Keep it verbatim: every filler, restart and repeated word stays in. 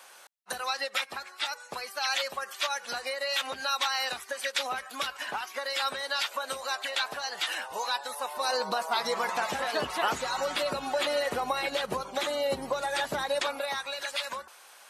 दरवाजे पे ठक ठक पैसा आ रे फटफट लगे रे मुन्ना भाई रास्ते से तू हट मत आज करेगा मेहनत फन होगा तेरा कल होगा तू सफल बस आगे बढ़ता चल। आप क्या बोलते कंपनी कमाए ले बहुत मनी इनको लग रहा सारे बन रहे अगले लग रहे बहुत